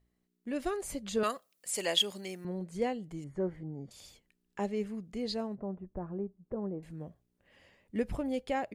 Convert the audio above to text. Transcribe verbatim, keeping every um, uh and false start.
Le vingt-sept juin, c'est la journée mondiale des ovnis. Avez-vous déjà entendu parler d'enlèvement ? Le premier cas